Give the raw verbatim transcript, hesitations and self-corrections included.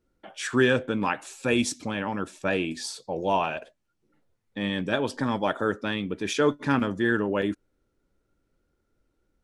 trip and like face plant on her face a lot. And that was kind of like her thing. But the show kind of veered away